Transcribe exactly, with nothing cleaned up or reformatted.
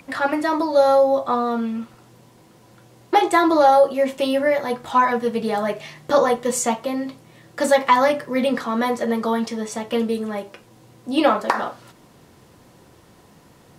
Comment down below, um, comment down below your favorite like part of the video, like put like the second, because like I like reading comments and then going to the second being like, you know what I'm talking about.